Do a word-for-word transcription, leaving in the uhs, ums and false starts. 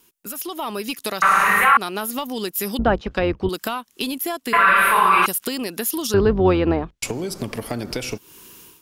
За словами Віктора, назва вулиці Гудачика і Кулика – ініціатива частини, де служили воїни. Лист на прохання те, щоб